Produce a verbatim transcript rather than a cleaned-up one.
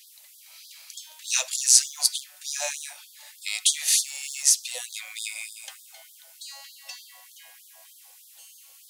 la présence du Père et du Fils bien-aimé.